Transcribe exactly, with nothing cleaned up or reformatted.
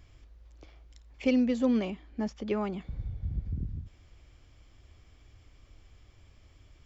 фильм безумные на стадионе